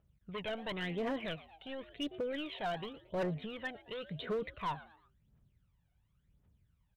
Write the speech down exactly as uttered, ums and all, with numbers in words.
विडंबना यह है कि उसकी पूरी शादी और जीवन एक झूठ था।